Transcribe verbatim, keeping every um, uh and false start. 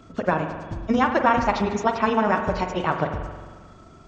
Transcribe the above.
Output routing. In the output routing section, you can select how you want to route Cortex eight output.